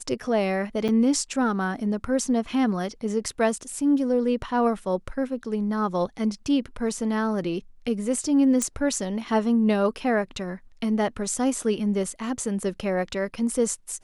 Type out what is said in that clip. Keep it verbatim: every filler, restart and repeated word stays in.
declare that in this drama, in the person of Hamlet, is expressed singularly powerful, perfectly novel, and deep personality, existing in this person having no character, and that precisely in this absence of character consists